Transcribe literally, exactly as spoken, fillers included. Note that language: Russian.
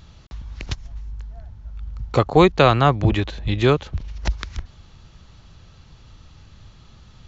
какой то она будет идет